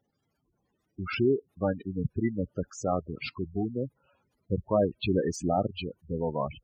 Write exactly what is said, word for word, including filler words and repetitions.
Uschè vain ina prima taxada sco buna, perquai ch'ella es largia davo vart.